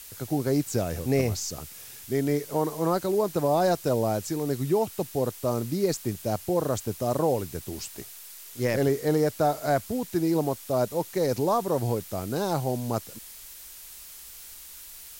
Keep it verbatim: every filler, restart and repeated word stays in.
kuinka itse aiheuttamassaan. Niin, niin on, on aika luontevaa ajatella, että silloin niin kuin johtoportaan viestintää porrastetaan roolitetusti. Yep. Eli, eli että Putin ilmoittaa, että okei, että Lavrov hoitaa nämä hommat,